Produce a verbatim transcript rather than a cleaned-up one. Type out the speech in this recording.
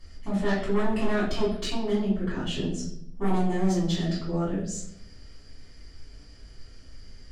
In fact, one cannot take too many precautions when in those enchanted waters.